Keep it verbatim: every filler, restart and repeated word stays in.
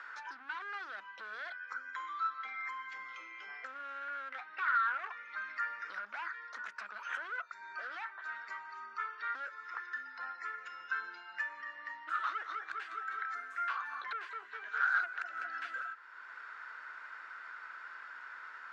Gimana ya, Dek? Hmm, nggak tahu. Ya udah, kita cari aja yuk. Iya. Yuk.